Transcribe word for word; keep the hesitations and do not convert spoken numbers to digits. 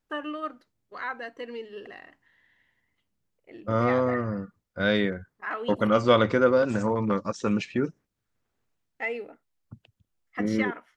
ستار لورد، وقاعدة ترمي ال- البتاع ده، اه ايوه. هو عويذ. كان قصده على كده بقى ان هو م- اصلا مش بيور. ايوه، محدش مم. يعرف.